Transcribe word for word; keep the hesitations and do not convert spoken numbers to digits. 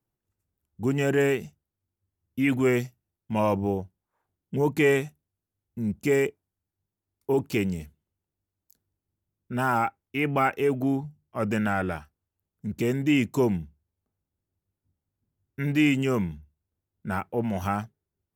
gụnyere igwe ma ọ bụ nwoke nke okenye na ịgba egwu ọdịnala nke ndị ikom, ndị inyom na ụmụ ha.